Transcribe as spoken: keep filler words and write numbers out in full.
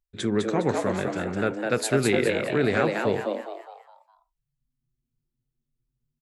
to recover from it, and that that's really uh, really helpful.